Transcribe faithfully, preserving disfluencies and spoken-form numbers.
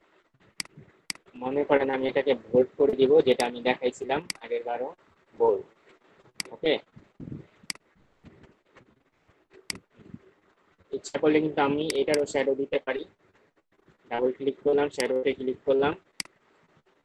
মনে করেন আমি এটাকে বোল্ড করে দিব, যেটা আমি দেখাইছিলাম আগের বারও, বোল্ড। ওকে, ইচ্ছা করলে কিন্তু আমি এটারও শ্যাডো দিতে পারি। ডাবল ক্লিক করলাম, শ্যাডোতে ক্লিক করলাম,